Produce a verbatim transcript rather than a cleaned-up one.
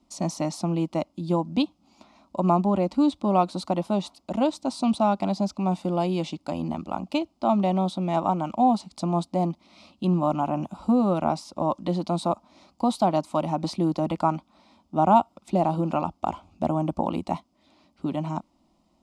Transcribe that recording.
ses som lite jobbig. Om man bor i ett husbolag så ska det först röstas som saken och sen ska man fylla i och skicka in en blankett. Och om det är någon som är av annan åsikt så måste den invånaren höras. Och dessutom så kostar det att få det här beslutet och det kan vara flera hundralappar beroende på lite hur den här